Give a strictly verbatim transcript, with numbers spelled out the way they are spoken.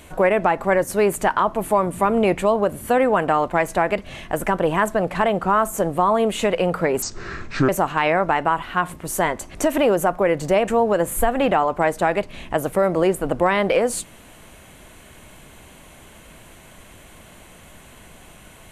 Graded by Credit Suisse to outperform from neutral with a thirty-one dollar price target, as the company has been cutting costs and volume should increase. Sure. It's higher by about half a percent. Tiffany was upgraded today with a seventy dollar price target, as the firm believes that the brand is